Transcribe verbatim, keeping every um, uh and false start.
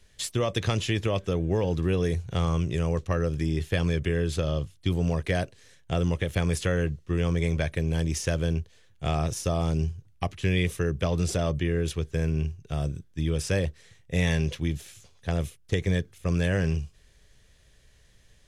throughout the country, throughout the world, really. Um, you know, we're part of the family of beers of Duvel Morquette. Uh, the Morquette family started Brewery Ommegang back in ninety-seven. Uh, saw an opportunity for Belgian-style beers within uh, the U S A, and we've kind of taken it from there and